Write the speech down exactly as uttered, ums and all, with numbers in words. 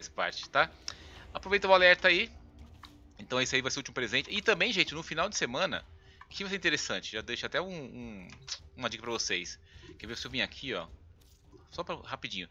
parte, tá? Aproveita o alerta aí. Então esse aí vai ser o último presente. E também, gente, no final de semana, o que vai ser interessante? Já deixo até um, um, uma dica pra vocês. Quer ver se eu vim aqui, ó. Só pra, rapidinho.